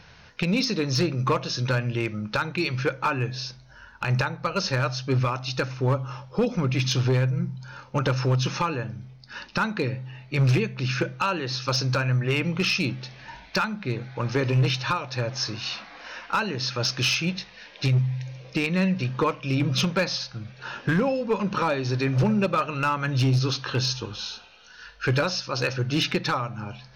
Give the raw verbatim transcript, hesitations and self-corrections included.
Genieße den Segen Gottes in deinem Leben, danke ihm für alles. Ein dankbares Herz bewahrt dich davor, hochmütig zu werden und davor zu fallen. Danke ihm wirklich für alles, was in deinem Leben geschieht. Danke und werde nicht hartherzig. Alles, was geschieht, dient denen, die Gott lieben, zum Besten. Lobe und preise den wunderbaren Namen Jesus Christus für das, was er für dich getan hat.